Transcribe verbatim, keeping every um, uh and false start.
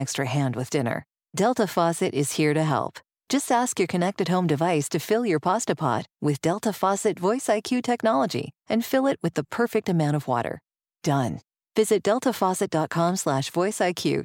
extra hand with dinner. Delta Faucet is here to help. Just ask your connected home device to fill your pasta pot with Delta Faucet Voice I Q technology and fill it with the perfect amount of water. Done. Visit delta faucet dot com slash voice I Q